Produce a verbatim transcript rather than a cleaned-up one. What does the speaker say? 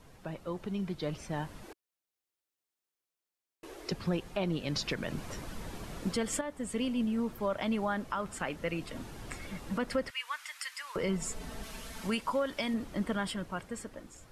by opening the jalsa to play any instrument. Jalsat is really new for anyone outside the region. But what we wanted to do is we call in international participants.